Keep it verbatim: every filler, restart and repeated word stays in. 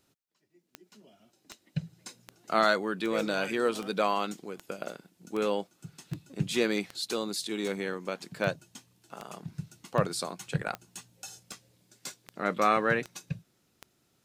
All right, we're doing uh, Heroes of the Dawn with uh, Will and Jimmy still in the studio here. We're about to cut um, part of the song. Check it out. All right, Bob, ready?